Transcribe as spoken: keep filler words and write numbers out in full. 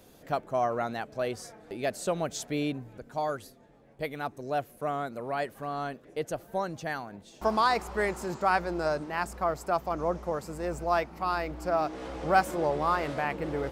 Cup car around that place. You got so much speed. The car's picking up the left front, the right front. It's a fun challenge. From my experiences driving the NASCAR stuff on road courses is like trying to wrestle a lion back into its